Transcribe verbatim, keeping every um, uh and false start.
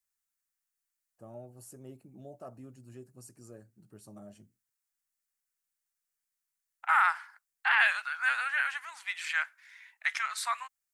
Então você meio que monta a build do jeito que você quiser do personagem. Ah, é, eu, eu, eu, já, eu já vi uns vídeos já. É que eu só não